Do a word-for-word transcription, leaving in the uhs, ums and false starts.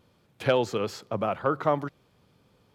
tells us about her conversation